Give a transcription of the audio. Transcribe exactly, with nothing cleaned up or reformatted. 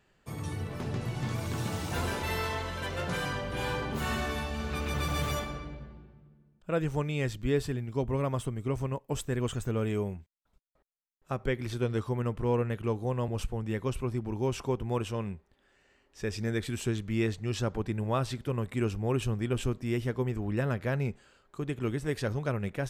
Ραδιοφωνία ες μπι ες, ελληνικό πρόγραμμα, στο μικρόφωνο ο Στέργος Καστελορίου. Απέκλεισε το ενδεχόμενο προώρων εκλογών ο Ομοσπονδιακός Πρωθυπουργός Σκοτ Μόρισον. Σε συνέντευξή του στο ες μπι ες News από την Ουάσιγκτον, ο κύριος Μόρισον δήλωσε ότι έχει ακόμη δουλειά να κάνει και ότι οι εκλογές θα διεξαχθούν κανονικά στις